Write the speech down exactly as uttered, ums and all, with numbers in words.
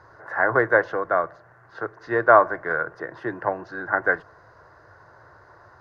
才会再收到接到这个简讯通知，他再